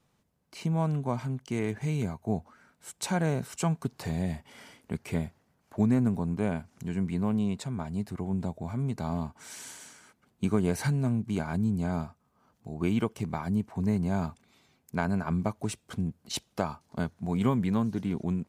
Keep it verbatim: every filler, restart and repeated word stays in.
팀원과 함께 회의하고 수차례 수정 끝에 이렇게 보내는 건데 요즘 민원이 참 많이 들어온다고 합니다. 이거 예산 낭비 아니냐, 뭐 왜 이렇게 많이 보내냐, 나는 안 받고 싶은, 싶다, 뭐 이런 민원들이 온,